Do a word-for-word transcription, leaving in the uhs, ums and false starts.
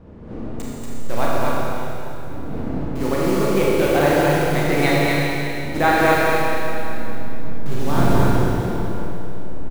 แต่ว่าแต่ว่าอยู่วันนี้เมื่อเกิดเกิดอะไรอะไรแง่แง่แง่ได้ได้